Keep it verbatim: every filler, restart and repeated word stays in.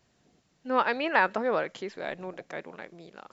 no I mean like I'm talking about the case where I know the guy don't like me lah